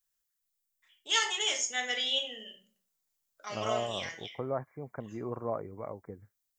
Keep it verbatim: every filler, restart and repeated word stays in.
يعني ناس معماريين عمراني اه، يعني. وكل واحد فيهم كان بيقول رأيه بقى وكده.